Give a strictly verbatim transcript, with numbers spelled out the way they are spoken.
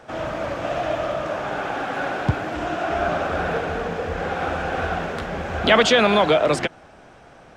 Необычайно много разговоров.